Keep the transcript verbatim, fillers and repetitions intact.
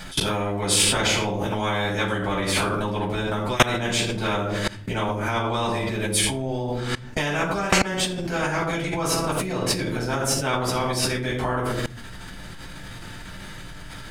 uh, was special and why everybody's hurting a little bit. I'm glad he mentioned, uh, you know, how well he did in school. And I'm glad he mentioned uh, how good he was on the field, too, because that's that was obviously a big part of